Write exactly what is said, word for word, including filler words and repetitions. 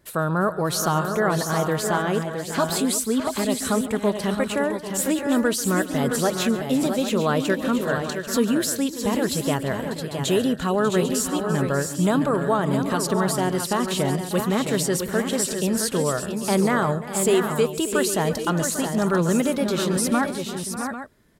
Firmer or softer on either side, helps you sleep at a comfortable temperature. Sleep Number smart beds let you individualize your comfort, so you sleep better together. J D Power rates Sleep Number number one in customer satisfaction with mattresses purchased in-store. And now, save fifty percent on the Sleep Number limited edition smart